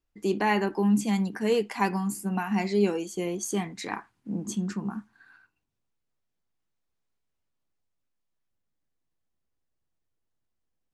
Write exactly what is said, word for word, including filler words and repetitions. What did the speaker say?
迪拜的工签，你可以开公司吗？还是有一些限制啊？你清楚吗？